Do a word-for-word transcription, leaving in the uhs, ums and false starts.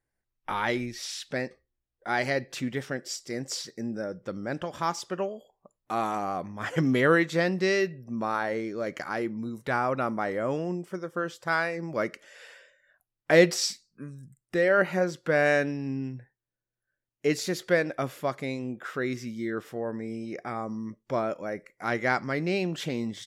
I spent, I had two different stints in the, the mental hospital. Uh, my marriage ended. My, like, I moved out on my own for the first time. Like, it's, there has been, it's just been a fucking crazy year for me. Um, but, like, I got my name changed